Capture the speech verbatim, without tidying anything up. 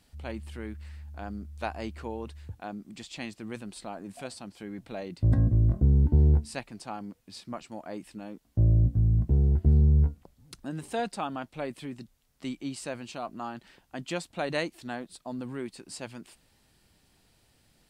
played through um, that A chord. Um, we just changed the rhythm slightly. The first time through we played. Second time it's much more eighth note. And the third time I played through the, the E seven sharp nine, I just played eighth notes on the root at the seventh.